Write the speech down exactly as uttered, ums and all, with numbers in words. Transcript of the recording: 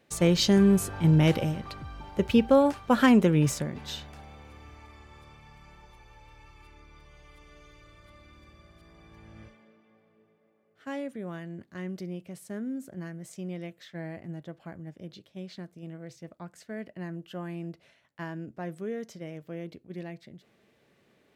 Conversations in MedEd, the people behind the research. Hi everyone, I'm Danica Sims and I'm a senior lecturer in the Department of Education at the University of Oxford, and I'm joined um, by Vuyo today. Vuyo, would you like to introduce?